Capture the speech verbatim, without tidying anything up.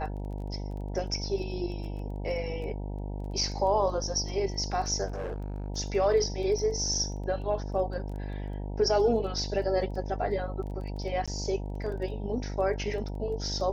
Tanto que é, escolas, às vezes, passam os piores meses dando uma folga para os alunos, para a galera que está trabalhando, porque a seca vem muito forte junto com o sol